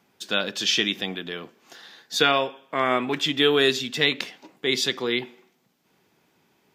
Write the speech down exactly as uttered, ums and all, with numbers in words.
It's a, it's a shitty thing to do. So um, what you do is you take basically